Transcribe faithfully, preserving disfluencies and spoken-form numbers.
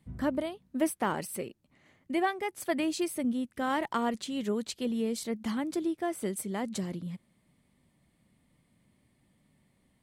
खबरें विस्तार से। दिवंगत स्वदेशी संगीतकार आर्ची रोच के लिए श्रद्धांजलि का सिलसिला जारी है।